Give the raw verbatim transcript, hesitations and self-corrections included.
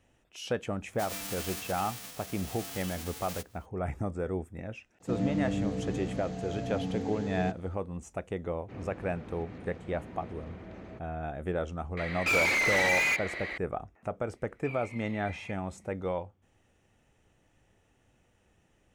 trzecią ćwiartkę życia, z takim hukiem jak wypadek na hulajnodze również, co zmienia się w trzeciej ćwiartce życia, szczególnie wychodząc z takiego zakrętu, w jaki ja wpadłem. E, wirażu na hulajnodze, to perspektywa. Ta perspektywa zmienia się z tego